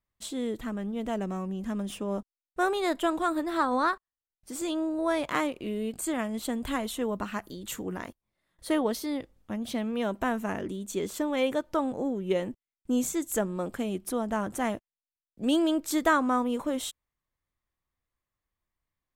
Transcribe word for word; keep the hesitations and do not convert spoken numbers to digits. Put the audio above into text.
是他们虐待了猫咪，他们说猫咪的状况很好啊，只是因为碍于自然生态，所以我把它移出来。所以我是完全没有办法理解，身为一个动物园，你是怎么可以做到在明明知道猫咪会